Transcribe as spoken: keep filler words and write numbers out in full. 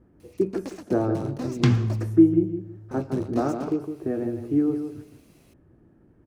Hickster in Xi hat mit Marcus Terentius